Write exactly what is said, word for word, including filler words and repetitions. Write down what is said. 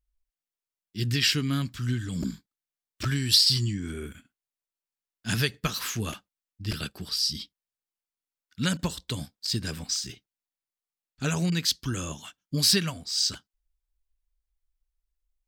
et des chemins plus longs, plus sinueux, avec parfois des raccourcis. L'important, c'est d'avancer. Alors on explore, on s'élance.